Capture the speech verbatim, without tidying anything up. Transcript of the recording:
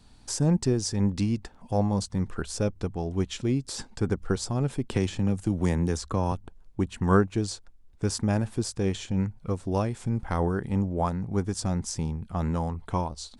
Scent is indeed almost imperceptible, which leads to the personification of the wind as God, which merges this manifestation of life and power in one with its unseen, unknown cause.